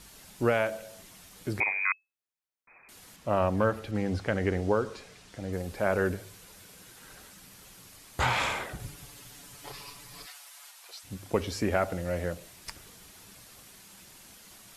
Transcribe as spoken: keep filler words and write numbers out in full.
Rat is uh, murphed means kind of getting worked, kind of getting tattered. Just what you see happening right here.